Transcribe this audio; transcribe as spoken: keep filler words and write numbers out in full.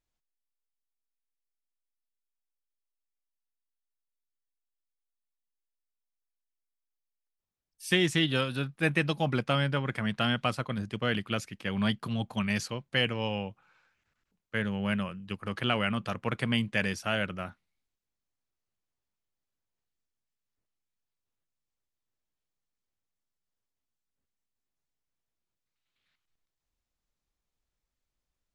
Sí, sí, yo, yo te entiendo completamente porque a mí también me pasa con ese tipo de películas que, que uno hay como con eso, pero, pero bueno, yo creo que la voy a anotar porque me interesa de verdad.